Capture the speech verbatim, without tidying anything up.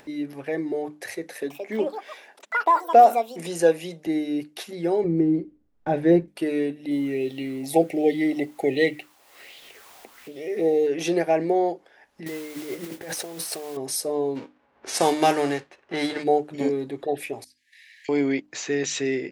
est vraiment très très Très dur, dur. Pas pas vis-à-vis vis-à-vis des clients, mais avec euh, les, les employés, les collègues. Euh, généralement, les, les- les personnes sont, sont, sont malhonnêtes et ils manquent Mm. de, de confiance. Oui, oui, c'est, c'est,